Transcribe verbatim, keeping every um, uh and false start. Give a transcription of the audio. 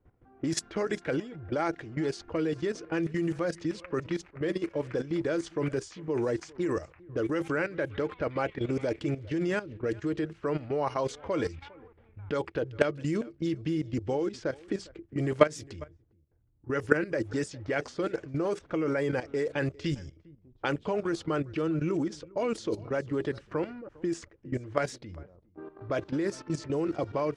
Historically, black U S colleges and universities produced many of the leaders from the civil rights era. The Reverend Doctor Martin Luther King Junior graduated from Morehouse College, Doctor W E B Du Bois, Fisk University, Reverend Jesse Jackson, North Carolina A and T, and Congressman John Lewis also graduated from Fisk University. But less is known about